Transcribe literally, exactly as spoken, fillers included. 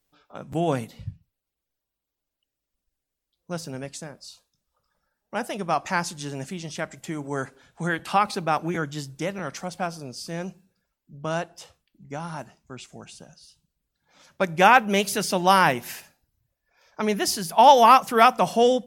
void. Listen, it makes sense. When I think about passages in Ephesians chapter two where, where it talks about we are just dead in our trespasses and sin, but God, verse four says. But God makes us alive. I mean, this is all out throughout the whole